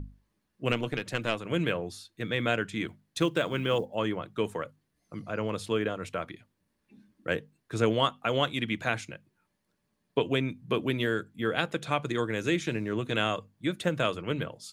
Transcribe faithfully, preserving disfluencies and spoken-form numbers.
when I'm looking at ten thousand windmills, it may matter to you. Tilt that windmill all you want. Go for it. I'm, I don't want to slow you down or stop you, right? Because I want I want you to be passionate. But when but when you're you're at the top of the organization and you're looking out, you have ten thousand windmills.